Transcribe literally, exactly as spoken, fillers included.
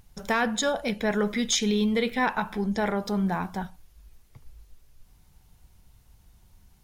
L'ortaggio è per lo più cilindrica a punta arrotondata.